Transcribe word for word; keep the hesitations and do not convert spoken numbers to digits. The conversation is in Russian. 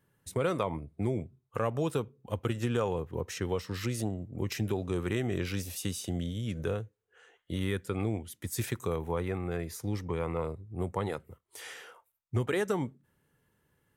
Несмотря на там, ну, работа определяла вообще вашу жизнь очень долгое время, и жизнь всей семьи, да, и это, ну, специфика военной службы, она, ну, понятна. Но при этом